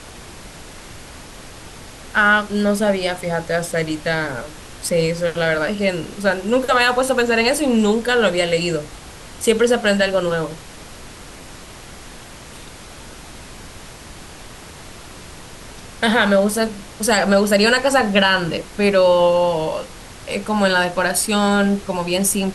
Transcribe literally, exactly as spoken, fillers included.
Ah, no sabía, fíjate, hasta ahorita se hizo, la verdad es que, o sea, nunca me había puesto a pensar en eso y nunca lo había leído. Siempre se aprende algo nuevo. Ajá, me gusta, o sea, me gustaría una casa grande, pero eh, como en la decoración, como bien simple.